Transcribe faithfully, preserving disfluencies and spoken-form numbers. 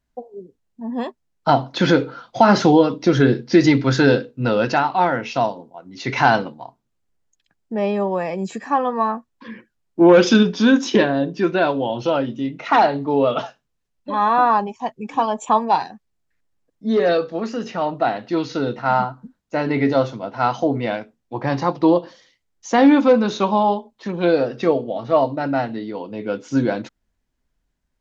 嗯哼。啊，就是话说，就是最近不是哪吒二上了吗？你去看了吗？没有诶，你去看了吗？我是之前就在网上已经看过了，啊，你看你看了枪版。也不是枪版，就是他在那个叫什么，他后面我看差不多三月份的时候，就是就网上慢慢的有那个资源。